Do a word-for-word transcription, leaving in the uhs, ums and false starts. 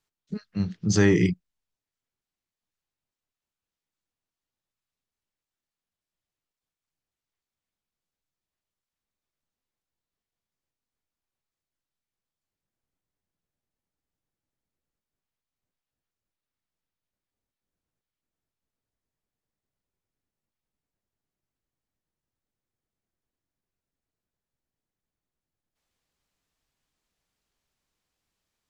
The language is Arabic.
مم. زي ايه؟